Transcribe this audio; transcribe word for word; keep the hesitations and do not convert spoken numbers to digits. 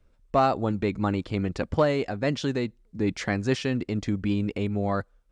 But when big money came into play, eventually they, they transitioned into being a more